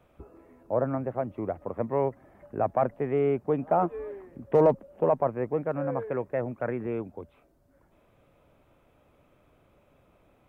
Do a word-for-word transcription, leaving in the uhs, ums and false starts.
Ahora no han dejado anchuras. Por ejemplo, la parte de Cuenca, toda la, toda la parte de Cuenca no es nada más que lo que es un carril de un coche.